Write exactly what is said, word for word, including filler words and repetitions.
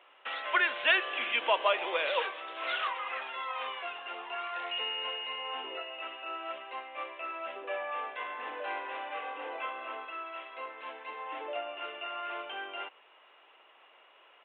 Presentes de Papai Noel.